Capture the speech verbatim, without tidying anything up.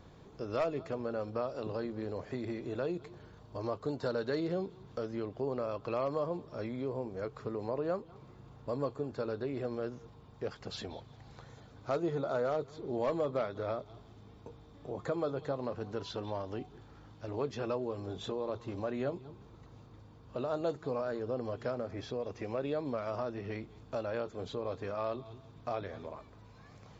ذلك من أنباء الغيب نوحيه إليك وما كنت لديهم إذ يلقون أقلامهم أيهم يكفل مريم وما كنت لديهم إذ يختصمون. هذه الآيات وما بعدها، وكما ذكرنا في الدرس الماضي الوجه الأول من سورة مريم، والآن نذكر أيضا ما كان في سورة مريم مع هذه الآيات من سورة آل آل عمران.